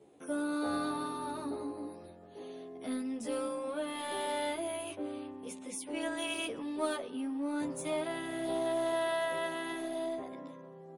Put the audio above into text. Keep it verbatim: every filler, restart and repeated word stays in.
Gone and away. Is this really what you wanted?